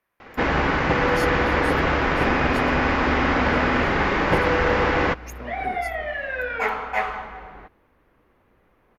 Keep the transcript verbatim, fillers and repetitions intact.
Что мы приветствуем.